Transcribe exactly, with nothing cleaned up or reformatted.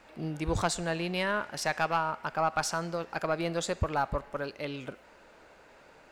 dibujas una línea, se acaba, acaba pasando, acaba viéndose por, la, por, por el, el,